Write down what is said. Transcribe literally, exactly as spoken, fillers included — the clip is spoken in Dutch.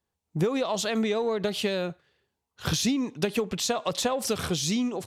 Wil je als mbo'er dat je gezien, dat je op hetzelfde gezien of